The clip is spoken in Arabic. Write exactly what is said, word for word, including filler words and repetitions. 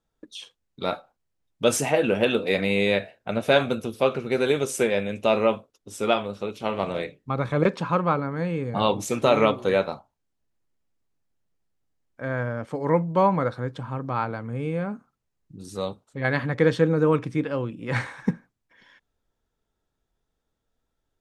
لا. بس حلو حلو يعني. انا فاهم انت بتفكر في كده ليه، بس يعني انت قربت، بس لا ما دخلتش حرب عالميه. ما دخلتش حرب عالمية اه بس انت قربت اوكي. يا جدع. آه في اوروبا ما دخلتش حرب عالمية. بالظبط. يعني احنا كده شلنا دول كتير قوي.